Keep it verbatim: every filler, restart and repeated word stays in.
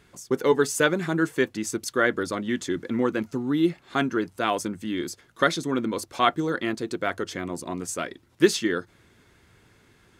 With over seven hundred fifty subscribers on YouTube and more than three hundred thousand views, Crush is one of the most popular anti-tobacco channels on the site. This year,